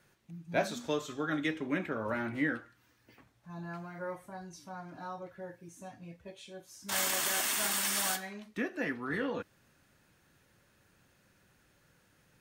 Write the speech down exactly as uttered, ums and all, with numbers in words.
Mm-hmm. That's as close as we're going to get to winter around here. I know, my girlfriends from Albuquerque sent me a picture of snow they got Sunday morning. Did they really?